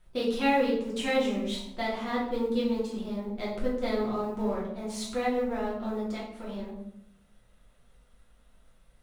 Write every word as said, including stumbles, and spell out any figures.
They carried the treasures that had been given to him and put them on board and spread a rug on the deck for him.